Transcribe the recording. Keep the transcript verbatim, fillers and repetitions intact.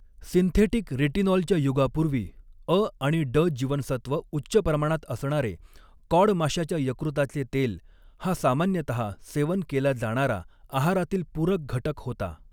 Synthetic रेटिनॉलच्या युगापूर्वी अ आणि ड जीवनसत्व उच्च प्रमाणात असणारे कॉड माश्याच्या यकृताचे तेल हा सामान्यतः सेवन केला जाणारा आहारातील पूरक घटक होता.